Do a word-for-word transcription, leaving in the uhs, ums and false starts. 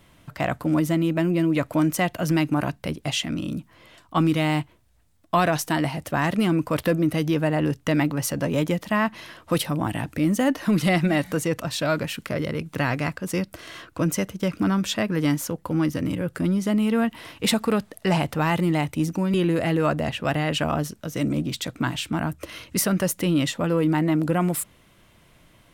Akár a komoly zenében, ugyanúgy a koncert, az megmaradt egy esemény, amire arra aztán lehet várni, amikor több mint egy évvel előtte megveszed a jegyet rá, hogyha van rá pénzed, ugye, mert azért azt se hallgassuk el, hogy elég drágák azért koncertjegyek manapság, legyen szó komoly zenéről, könnyű zenéről, és akkor ott lehet várni, lehet izgulni, élő előadás varázsa az azért mégiscsak más maradt. Viszont az tény és való, hogy már nem gramofon,